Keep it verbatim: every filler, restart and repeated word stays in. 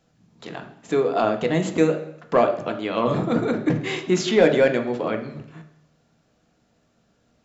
Okay lah. So uh, can I still prod on your history, or do you want to move on?